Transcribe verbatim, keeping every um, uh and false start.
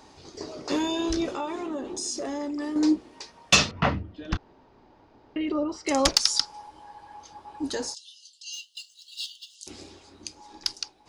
And you Irelands, and then pretty little scallops. Just